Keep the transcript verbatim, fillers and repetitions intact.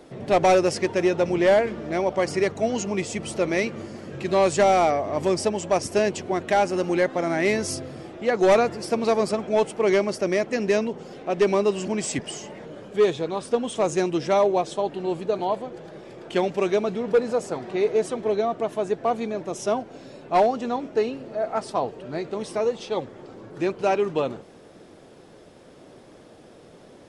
O trabalho da Secretaria da Mulher, né, uma parceria com os municípios também, que nós já avançamos bastante com a Casa da Mulher Paranaense e agora estamos avançando com outros programas também, atendendo a demanda dos municípios. Veja, nós estamos fazendo já o Asfalto Novo Vida Nova, que é um programa de urbanização, que esse é um programa para fazer pavimentação aonde não tem é, asfalto, né? Então estrada de chão, dentro da área urbana.